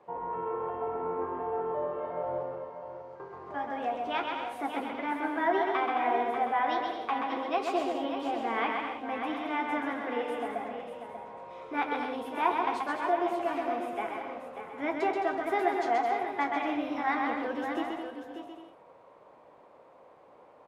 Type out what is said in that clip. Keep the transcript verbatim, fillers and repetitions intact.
Podujatě se připravovali a realizovali aj pri našej rieke Váh medzi hrádzovom priestore. Na ihriskách a športoviskách mesta. Začiatkom cé vé čé patrili hlavne turistické